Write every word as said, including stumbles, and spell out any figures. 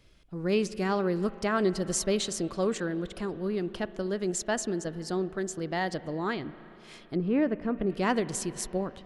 A raised gallery looked down into the spacious enclosure in which Count William kept the living specimens of his own princely badge of the lion, and here the company gathered to see the sport.